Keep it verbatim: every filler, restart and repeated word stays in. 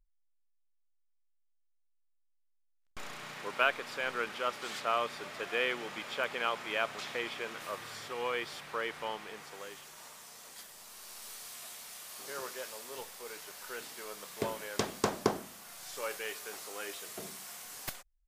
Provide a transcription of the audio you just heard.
We're back at Sandra and Justin's house, and today we'll be checking out the application of soy spray foam insulation. Here we're getting a little footage of Chris doing the blown-in soy-based insulation.